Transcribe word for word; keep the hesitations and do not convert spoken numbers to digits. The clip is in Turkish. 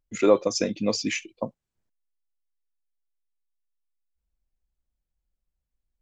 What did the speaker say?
Müfredattan seninki nasıl işliyor tam?